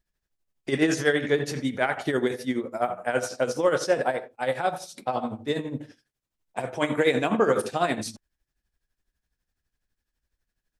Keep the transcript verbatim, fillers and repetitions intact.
It is very good to be back here with you. Uh, as, as Laura said, I, I have um, been at Point Grey a number of times.